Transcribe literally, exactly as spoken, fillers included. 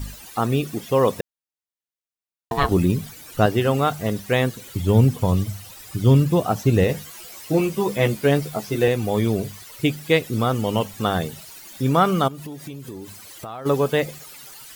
আমি ওচৰতে বুলি কাজিৰঙা এন্ট্ৰেন্স জোনখন যোনটো আছিলে কোনটো এন্ট্ৰেন্স আছিলে ময়ো ঠিককে ইমান মনত নাই ইমান নামটো কিন্তু তাৰ লগতে